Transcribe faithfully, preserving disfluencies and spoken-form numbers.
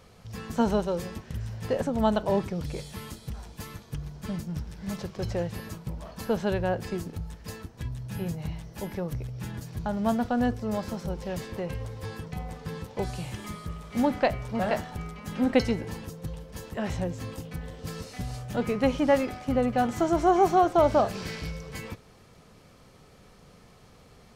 そうそうそうそうでそこ真ん中 オーケーオーケー、うんうん、もうちょっと違うそうそれがチーズいいね オーケーオーケー あの真ん中のやつもそうそう散らして オーケー もう一回もう一回もう一回チーズよしよし オーケー で左左側のそうそうそうそうそうそう